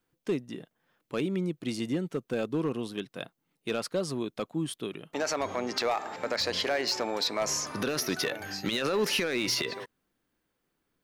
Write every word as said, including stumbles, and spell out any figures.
Тедди по имени президента Теодора Рузвельта и рассказывают такую историю. Здравствуйте, меня зовут Хираиси.